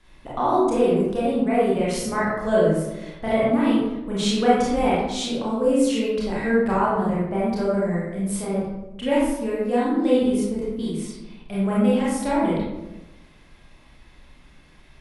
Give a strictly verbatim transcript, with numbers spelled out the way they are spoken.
all day with getting ready their smart clothes, but at night, when she went to bed, she always dreamed that her godmother bent over her and said, "Dress your young ladies for the feast," and when they had started,